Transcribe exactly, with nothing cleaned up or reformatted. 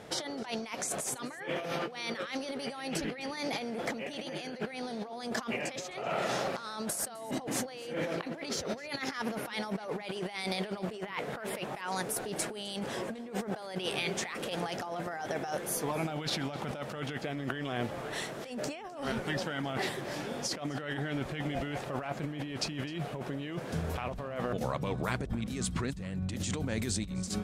by next summer, when I'm going to be going to Greenland and competing in the Greenland rolling competition. Um, so hopefully, I'm pretty sure we're going to have the final boat ready then, and it'll be that perfect balance between maneuverability and tracking like all of our other boats. So why don't I wish you luck with that project and in Greenland. Thank you. All right, thanks very much. Scott McGregor here in the Pygmy booth for Rapid Media T V, hoping you paddle forever. More about Rapid Media's print and digital magazines.